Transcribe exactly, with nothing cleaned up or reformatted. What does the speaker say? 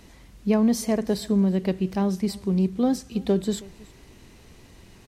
Hi ha una certa suma de capitals disponibles i tots es